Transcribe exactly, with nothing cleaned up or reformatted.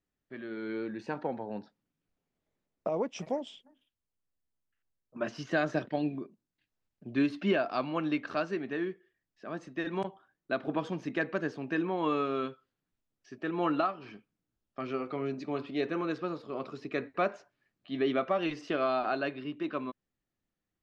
fait le, le serpent, par contre. Ah ouais, tu penses? Bah, si c'est un serpent de spi, à, à moins de l'écraser, mais t'as vu? C'est- En fait, c'est tellement. La proportion de ses quatre pattes, elles sont tellement. euh, c'est tellement large. Enfin, je- comme je dis, comment expliquer, il y a tellement d'espace entre, entre ses quatre pattes qu'il va, il va pas réussir à, à l'agripper comme.